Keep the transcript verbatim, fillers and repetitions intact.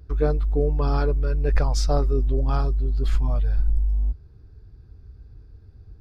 jogando com uma arma na calçada do lado de fora.